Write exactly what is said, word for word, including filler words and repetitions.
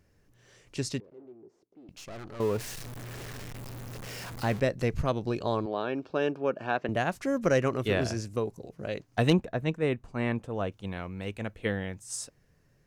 just attending the speech. I don't know if... I bet they probably online planned what happened after, but I don't know if yeah. it was as vocal, right? I think I think they had planned to, like, you know, make an appearance